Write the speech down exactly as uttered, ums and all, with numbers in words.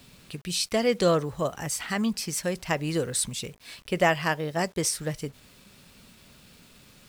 که بیشتر داروها از همین چیزهای طبیعی درست میشه که در حقیقت به صورت